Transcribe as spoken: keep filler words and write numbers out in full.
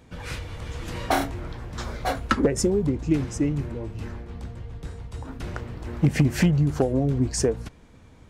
Person wey dey claim say you love you, if he feed you for one week sef,